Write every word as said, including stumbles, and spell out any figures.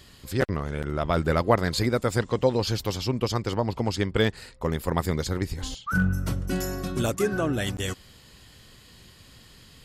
infierno en el Val de la Guardia. Enseguida te acerco todos estos asuntos. Antes vamos, como siempre, con la información de servicios. La tienda online de